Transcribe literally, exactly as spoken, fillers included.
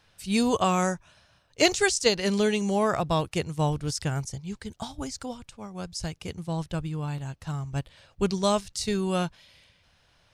If you are interested in learning more about Get Involved Wisconsin, you can always go out to our website, get involved w i dot com. But would love to uh,